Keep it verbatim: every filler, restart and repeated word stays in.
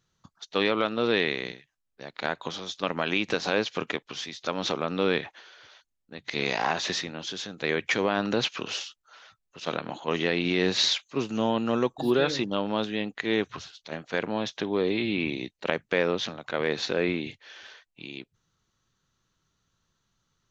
Estoy hablando de, de acá cosas normalitas, ¿sabes? Porque pues si estamos hablando de, de que asesinó sesenta y ocho bandas, pues, pues a lo mejor ya ahí es, pues no, no Es locura, que, sino más bien que pues está enfermo este güey y trae pedos en la cabeza y, y